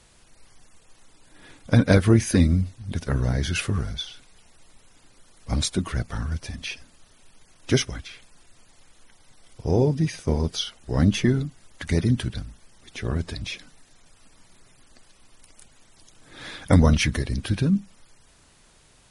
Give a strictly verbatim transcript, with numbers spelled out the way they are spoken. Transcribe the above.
And everything that arises for us wants to grab our attention. Just watch. All these thoughts want you to get into them with your attention. And once you get into them,